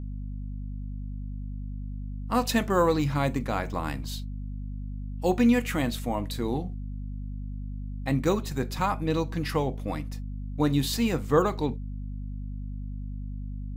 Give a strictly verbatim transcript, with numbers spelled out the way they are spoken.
I'll temporarily hide the guidelines. Open your Transform tool and go to the top middle control point. When you see a vertical